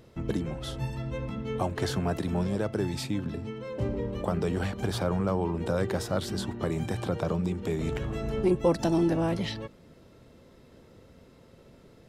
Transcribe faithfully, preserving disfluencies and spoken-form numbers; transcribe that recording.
Primos, aunque su matrimonio era previsible, cuando ellos expresaron la voluntad de casarse, sus parientes trataron de impedirlo. No importa dónde vayas.